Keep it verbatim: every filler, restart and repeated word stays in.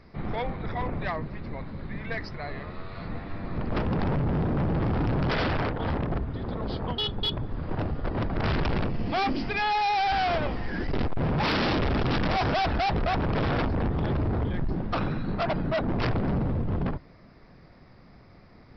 Gewoon, gewoon, ja, fiets man. Relaxed rijden. Dit er nog zo. Opsтрел!